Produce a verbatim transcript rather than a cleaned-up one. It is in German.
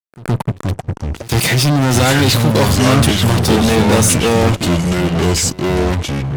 Da kann ich Ihnen nur sagen, ich gucke auch neunzig. Nee, das, äh...